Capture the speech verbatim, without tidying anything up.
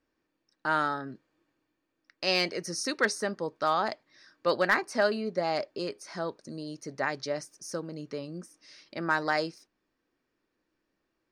Um, and it's a super simple thought, but when I tell you that it's helped me to digest so many things in my life,